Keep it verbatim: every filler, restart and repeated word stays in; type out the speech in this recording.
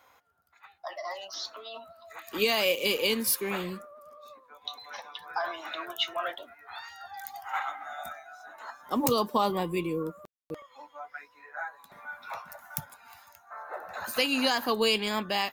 An end screen? Yeah, it, it end screen. I mean, do what you want to do. I'm gonna go pause my video real quick. Thank you guys for waiting. I'm back.